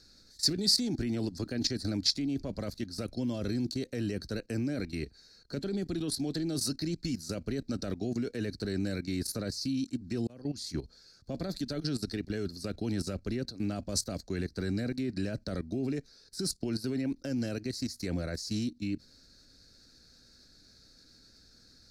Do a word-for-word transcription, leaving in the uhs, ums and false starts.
Сегодня Сейм принял в окончательном чтении поправки к закону о рынке электроэнергии, которыми предусмотрено закрепить запрет на торговлю электроэнергией с Россией и Беларусью. Поправки также закрепляют в законе запрет на поставку электроэнергии для торговли с использованием энергосистемы России и